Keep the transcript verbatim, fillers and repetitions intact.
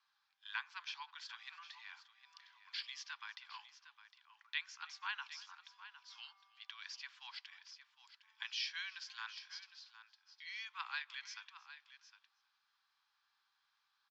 Langsam schaukelst du hin und her und schließt dabei die Augen. Du denkst ans Weihnachtsland, so wie du es dir vorstellst. Ein schönes Land ist. Überall glitzert.